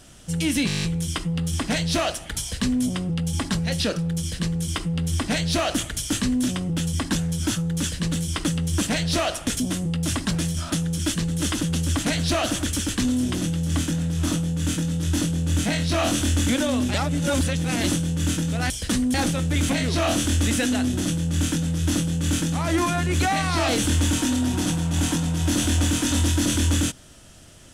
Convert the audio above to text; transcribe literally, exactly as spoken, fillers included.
Easy. Headshot. Headshot. Headshot. Headshot. Headshot. Headshot. You know, I'll be no such thing, but I have something for you. Listen that. Are you ready, guys?